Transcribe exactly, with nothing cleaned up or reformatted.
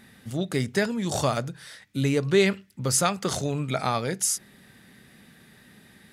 והוא כהיתר מיוחד לייבא בשר טחון לארץ,